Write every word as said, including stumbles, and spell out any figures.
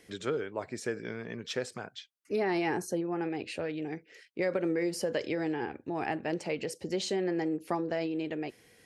to do, like you said, in, in a chess match. Yeah, yeah. So you want to make sure, you know, you're able to move so that you're in a more advantageous position. And then from there, you need to make